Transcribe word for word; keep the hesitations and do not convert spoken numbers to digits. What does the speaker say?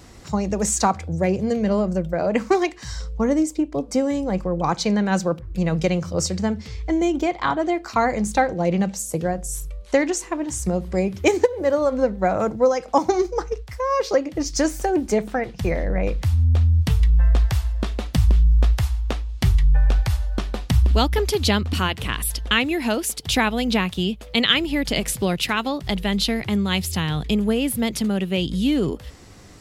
point that was stopped right in the middle of the road. And we're like, what are these people doing? Like, we're watching them as we're, you know, getting closer to them. And they get out of their car and start lighting up cigarettes. They're just having a smoke break in the middle of the road. We're like, oh my gosh, like, it's just so different here, right? Welcome to Jump Podcast. I'm your host, Traveling Jackie, and I'm here to explore travel, adventure, and lifestyle in ways meant to motivate you